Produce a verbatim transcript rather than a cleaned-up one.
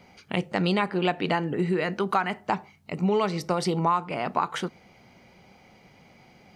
Että minä kyllä pidän lyhyen tukan, että, että mulla on siis tosi magea paksu.